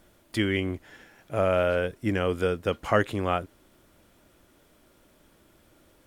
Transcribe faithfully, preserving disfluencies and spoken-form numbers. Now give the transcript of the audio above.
doing, uh, you know, the, the parking lot